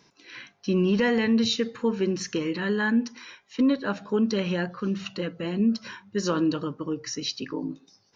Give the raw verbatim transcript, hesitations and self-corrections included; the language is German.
Die niederländische Provinz Gelderland findet aufgrund der Herkunft der Band besondere Berücksichtigung.